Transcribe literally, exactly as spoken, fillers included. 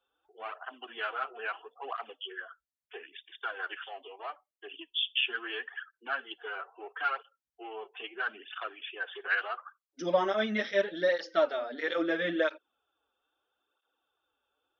وعم رياضة ويأخذ أو عملية كالاستفتاء ريفراندوم لهيج شوية نالية وكار وتقداني إسخاري سياسي العراق جولانا أي نخير لا استادا ليرو لبيل